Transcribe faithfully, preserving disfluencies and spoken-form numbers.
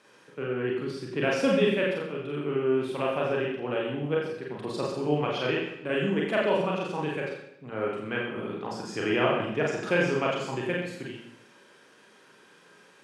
heu et que c'était la seule défaite de, heu, sur la phase aller pour la Juve, c'était contre Sassuolo, match aller. La Juve est quatorze matchs sans défaite, heu, tout de même, heu, dans cette Serie A. L'Inter, c'est treize matchs sans défaite puisque